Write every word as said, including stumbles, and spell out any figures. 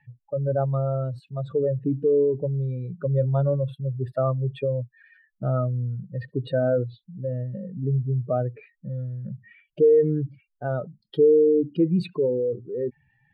cuando era más, más jovencito con mi, con mi hermano nos, nos gustaba mucho um, escuchar de Linkin Park. Eh, ¿qué, uh, ¿qué, ¿Qué disco eh,